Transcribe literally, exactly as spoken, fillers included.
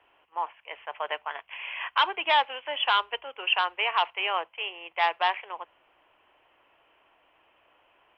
ماسک استفاده کنن. اما دیگه از روز شنبه تا دوشنبه هفته آتی در برخی نقاط